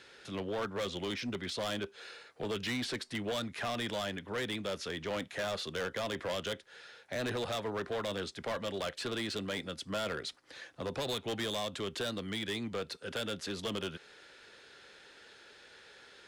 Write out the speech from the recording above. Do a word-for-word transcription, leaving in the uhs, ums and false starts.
It's an award resolution to be signed for the G sixty-one County Line Grading. That's a joint Cass and Adair County project, and he'll have a report on his departmental activities and maintenance matters. Now, the public will be allowed to attend the meeting, but attendance is limited.